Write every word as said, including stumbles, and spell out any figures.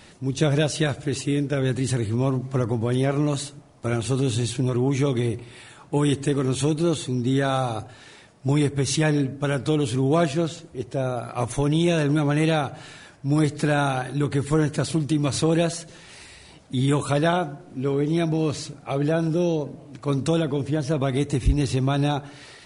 Muchas gracias, Presidenta Beatriz Argimón, por acompañarnos. Para nosotros es un orgullo que hoy esté con nosotros, un día muy especial para todos los uruguayos. Esta afonía, de alguna manera, muestra lo que fueron estas últimas horas y ojalá lo veníamos hablando con toda la confianza para que este fin de semana